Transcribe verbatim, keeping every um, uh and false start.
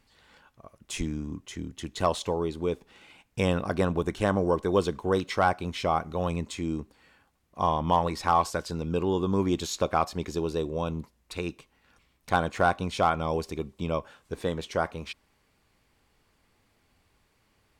uh, to to to tell stories with. And again, with the camera work, there was a great tracking shot going into uh, Molly's house that's in the middle of the movie. It just stuck out to me because it was a one take kind of tracking shot, and I always think of, you know, the famous tracking shot.